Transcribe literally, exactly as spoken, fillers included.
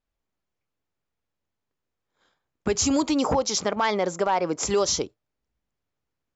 почему ты не хочешь нормально разговаривать с лешей